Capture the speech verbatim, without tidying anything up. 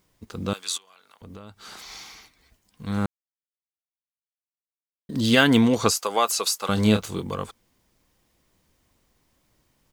да, визуального, да. Я не мог оставаться в стороне от выборов.